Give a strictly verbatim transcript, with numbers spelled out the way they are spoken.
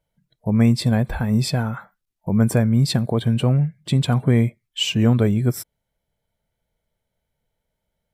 我们一起来谈一下我们在冥想过程中经常会使用的一个词。